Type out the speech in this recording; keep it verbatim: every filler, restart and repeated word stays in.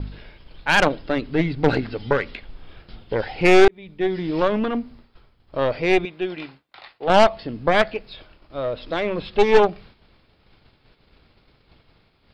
I don't think these blades will break. They're heavy-duty aluminum, uh, heavy-duty locks and brackets, uh, stainless steel.